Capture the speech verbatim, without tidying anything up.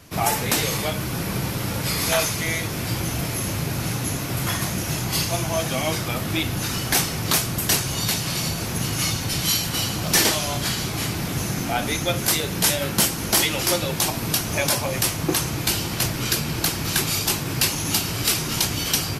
大死呢條骨，一邊分開咗兩邊，咁個大髀骨啲誒尾龍骨度劈落去。